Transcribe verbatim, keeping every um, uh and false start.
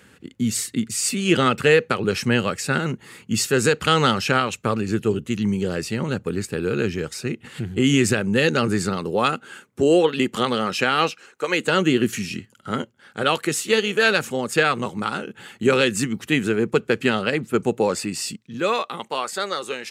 s'il rentrait par le chemin Roxane, il se faisait prendre en charge par les autorités de l'immigration, la police était là, la G R C, mm-hmm. et il les amenait dans des endroits pour les prendre en charge comme étant des réfugiés. Hein? Alors que s'il arrivait à la frontière normale, il aurait dit, écoutez, vous n'avez pas de papier en règle, vous ne pouvez pas passer ici. Là, en passant dans un